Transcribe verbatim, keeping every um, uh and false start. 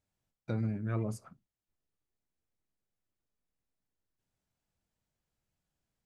تمام، يلا صح.